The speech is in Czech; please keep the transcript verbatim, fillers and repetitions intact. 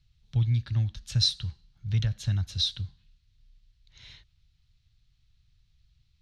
podniknout cestu, vydat se na cestu.